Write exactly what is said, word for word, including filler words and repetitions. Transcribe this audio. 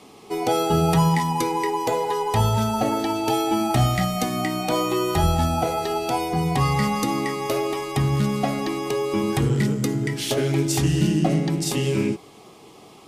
歌声轻轻